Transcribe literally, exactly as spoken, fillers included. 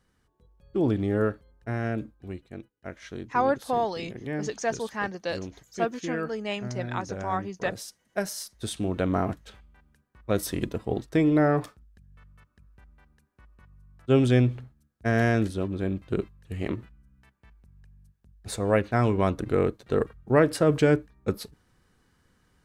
do linear, and we can actually do Howard Pauley, a successful candidate, subsequently named him as the party's deputy. S to smooth them out. Let's see the whole thing now. Zooms in and zooms into to him. So right now we want to go to the right subject. Let's